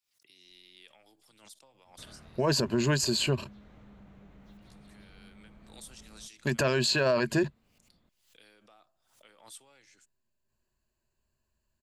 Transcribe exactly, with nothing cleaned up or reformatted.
Et en reprenant le sport, bah, en soi, ça, Ouais, ça peut jouer, c'est sûr. donc euh, même en soi, j'ai j'ai quand Et même t'as réussi à arrêter? Euh, bah, euh, en soi, je